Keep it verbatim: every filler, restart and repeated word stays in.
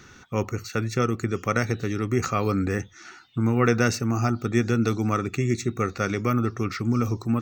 او په اقتصادي چارو کې د پراخې تجربې خاوند دی. نوموړی داسې مهال په دې دنده ګمارل کېږي چې پر طالبانو د ټول شموله حکومت